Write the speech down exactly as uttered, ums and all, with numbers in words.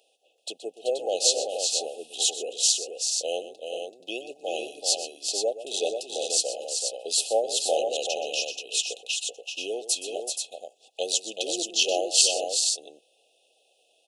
To prepare myself for disgrace, and, and being at my ease, to represent myself as far as my imagination stretched, heel to heel, as we do with jazz and